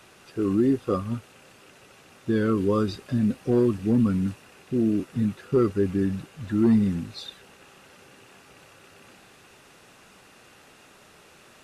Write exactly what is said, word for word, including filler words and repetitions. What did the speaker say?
Tarifa, there was an old woman who interpreted dreams.